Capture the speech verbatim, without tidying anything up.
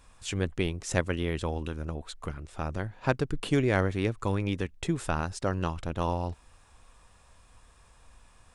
instrument being several years older than Oak's grandfather, had the peculiarity of going either too fast or not at all.